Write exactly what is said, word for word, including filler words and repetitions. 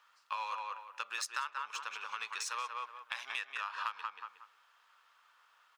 اور تبرستان پر مشتمل ہونے کے سبب اہمیت کا حامل.